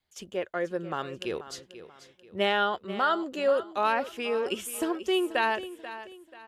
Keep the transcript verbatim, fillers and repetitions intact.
to get over to get mum over guilt. guilt. Now, now mum guilt, mum I feel, guilt, is something that